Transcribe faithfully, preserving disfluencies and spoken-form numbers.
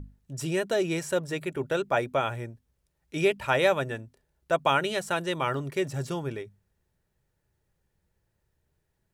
जीअं त इहे सभु जेके टुटल पाइप आहिनि, इहे ठाहिया वञनि त पाणी असां जे माण्हुनि खे झझो मिले।